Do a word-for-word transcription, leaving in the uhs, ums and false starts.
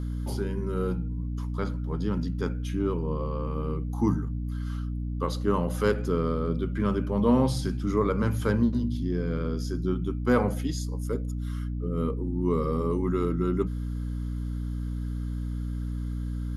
C'est une, heu, presque on pourrait dire une dictature, heu, cool. Parce qu'en fait, heu, depuis l'indépendance, c'est toujours la même famille qui, heu, c'est de de père en fils en fait, heu, où, heu, où le le le